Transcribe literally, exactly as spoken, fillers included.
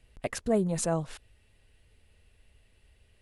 Explain yourself.